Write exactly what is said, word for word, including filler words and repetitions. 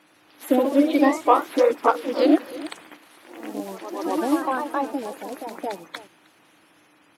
So would you guys spot for pot for dinner? 我们把爱上了小小下雨。